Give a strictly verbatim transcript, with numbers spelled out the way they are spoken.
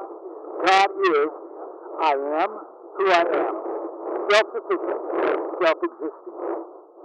God is, I am who I am, self-sufficient, self-existing.